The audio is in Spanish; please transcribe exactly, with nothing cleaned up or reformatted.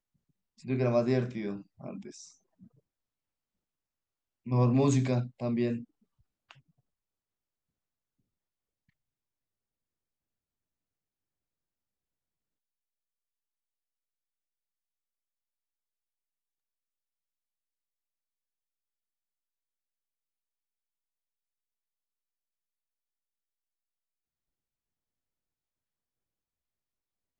Siento que era más divertido antes. Mejor música también.